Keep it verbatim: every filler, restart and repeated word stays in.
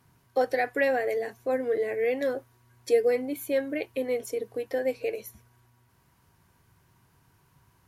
Otra prueba de la Fórmula Renault llegó en diciembre en el circuito de Jerez.